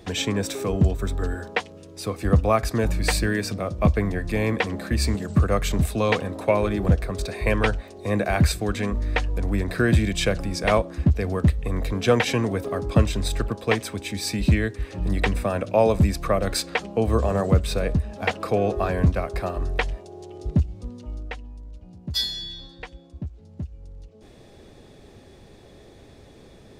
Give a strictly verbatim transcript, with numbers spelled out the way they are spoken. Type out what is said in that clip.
Machinist Phil Wolfersberger. So if you're a blacksmith who's serious about upping your game and increasing your production flow and quality when it comes to hammer and axe forging, then we encourage you to check these out. They work in conjunction with our punch and stripper plates, which you see here, and you can find all of these products over on our website at cole iron dot com.